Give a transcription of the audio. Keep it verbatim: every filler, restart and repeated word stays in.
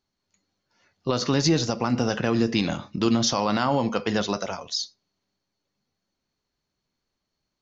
L'església és de planta de creu llatina, d'una sola nau amb capelles laterals.